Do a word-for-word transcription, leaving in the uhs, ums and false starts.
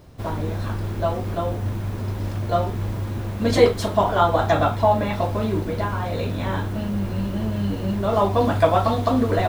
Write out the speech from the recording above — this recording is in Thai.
ไปอะค่ะแล้วแล้วแล้วไม่ใช่เฉพาะเราอะแต่แบบพ่อแม่เขาก็อยู่ไม่ได้อะไรเงี้ยแล้วเราก็เหมือนกับว่าต้องต้องดูแล